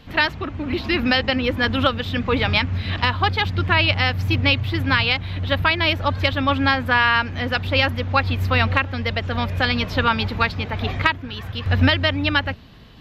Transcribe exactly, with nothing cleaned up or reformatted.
Transport publiczny w Melbourne jest na dużo wyższym poziomie, chociaż tutaj w Sydney przyznaję, że fajna jest opcja, że można za, za przejazdy płacić swoją kartą debetową, wcale nie trzeba mieć właśnie takich kart miejskich. W Melbourne nie ma takich